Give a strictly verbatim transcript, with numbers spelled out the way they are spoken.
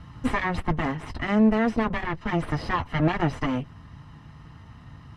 Deserves the best, and there's no better place to shop for Mother's Day.